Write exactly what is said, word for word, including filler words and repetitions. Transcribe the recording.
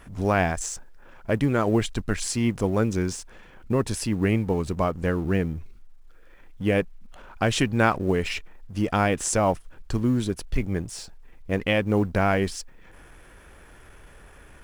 glass. I do not wish to perceive the lenses, nor to see rainbows about their rim. Yet I should not wish the eye itself to lose its pigments, and add no dyes